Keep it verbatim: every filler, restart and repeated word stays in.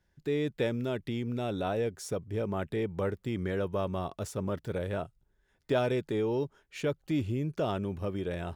તે તેમના ટીમના લાયક સભ્ય માટે બઢતી મેળવવામાં અસમર્થ રહ્યા ત્યારે તેઓ શક્તિહીનતા અનુભવી રહ્યાં.